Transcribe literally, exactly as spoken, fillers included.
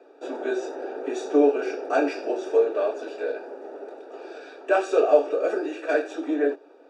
Zuges historisch anspruchsvoll darzustellen. Das soll auch der Öffentlichkeit zugänglich